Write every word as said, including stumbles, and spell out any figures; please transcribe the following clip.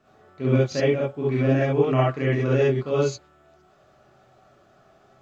जो वेबसाइट आपको गिवन है वो नॉट क्रेडिबल है, बिकॉज